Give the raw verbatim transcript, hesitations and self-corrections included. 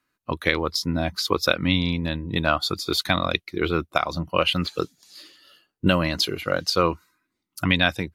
okay, what's next? What's that mean? And, you know, so it's just kind of like there's a thousand questions, but no answers, right? So, I mean, I think